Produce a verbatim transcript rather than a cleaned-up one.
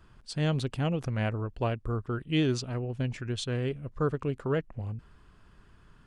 Sam's account of the matter, replied Perker, is, I will venture to say, a perfectly correct one.